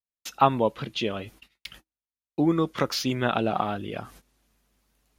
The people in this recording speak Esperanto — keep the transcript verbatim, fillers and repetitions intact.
ambaŭ preĝejoj, unu proksime al la alia.